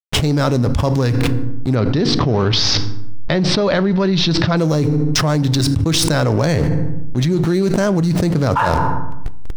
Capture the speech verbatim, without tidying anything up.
came out in the public, you know, discourse. And so everybody's just kind of like trying to just push that away. Would you agree with that? What do you think about that?